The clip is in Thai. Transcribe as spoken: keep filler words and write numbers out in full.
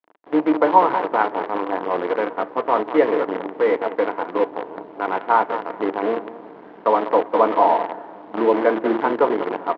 จริงๆไปห้องอาหารกลางของทางโรงแรมเราเลยก็ได้ครับเพราะตอนเที่ยงเนี่ยเรามีบุฟเฟ่ครับเป็นอาหารรวมของนานาชาตินะครับมีทั้งตะวันตกตะวันออกรวมกันเป็นชั้นก็มีนะครับ